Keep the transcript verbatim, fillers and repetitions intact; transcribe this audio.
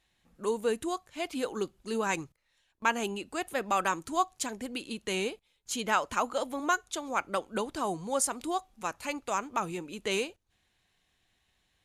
Đối với thuốc hết hiệu lực lưu hành, ban hành nghị quyết về bảo đảm thuốc, trang thiết bị y tế, chỉ đạo tháo gỡ vướng mắc trong hoạt động đấu thầu mua sắm thuốc và thanh toán bảo hiểm y tế.